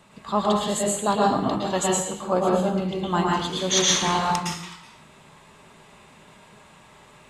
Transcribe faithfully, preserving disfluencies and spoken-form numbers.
Gebrauchte Festplatten und Adressverkäufe mit den vermeintlich gelöschten Daten.